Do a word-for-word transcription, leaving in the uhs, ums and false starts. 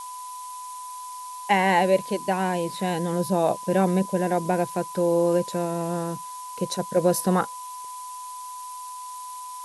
Eh, perché dai, cioè, non lo so, però a me quella roba che ha fatto, che c'ha, che ci ha proposto, ma